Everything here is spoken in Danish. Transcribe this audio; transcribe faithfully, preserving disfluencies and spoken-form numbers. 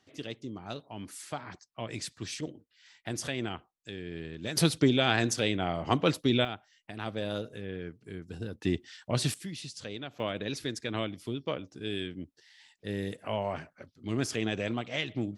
rigtig, rigtig meget om fart og eksplosion. Han træner øh, landsholdsspillere, han træner håndboldspillere, han har været øh, øh, hvad hedder det, også fysisk træner for et allsvenskan hold i fodbold, øh, øh, og målmandstræner i Danmark, alt muligt.